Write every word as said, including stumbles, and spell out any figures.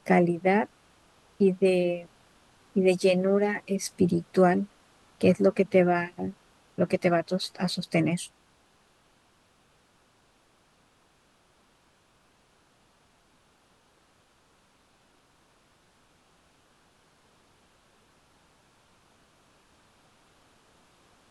calidad y de, y de llenura espiritual, que es lo que te va, lo que te va a, tos- a sostener.